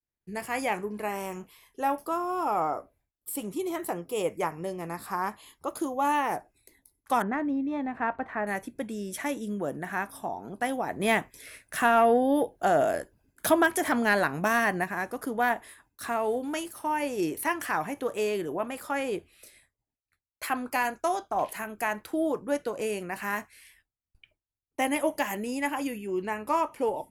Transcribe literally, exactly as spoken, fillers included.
นะคะอย่างรุนแรงแล้วก็สิ่งที่ดิฉันสังเกตอย่างหนึ่งอะนะคะก็คือว่าก่อนหน้านี้เนี่ยนะคะประธานาธิบดีไช่อิงเหวินนะคะของไต้หวันเนี่ยเขาเอ่อเขามักจะทำงานหลังบ้านนะคะก็คือว่าเขาไม่ค่อยสร้างข่าวให้ตัวเองหรือว่าไม่ค่อยทำการโต้ตอบทางการทูตด้วยตัวเองนะคะแต่ในโอกาสนี้นะคะอยู่ๆนางก็โผล่ออก